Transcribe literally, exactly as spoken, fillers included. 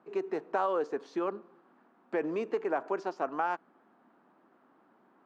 que este estado de excepción permite que las Fuerzas Armadas